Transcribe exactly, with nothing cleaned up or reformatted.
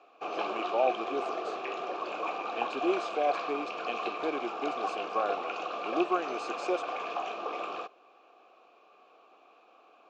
can make all the difference. In today's fast-paced and competitive business environment, delivering a successful